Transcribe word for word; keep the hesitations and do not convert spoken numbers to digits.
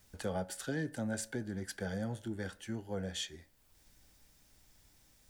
L'opérateur abstrait est un aspect de l'expérience d'ouverture relâchée.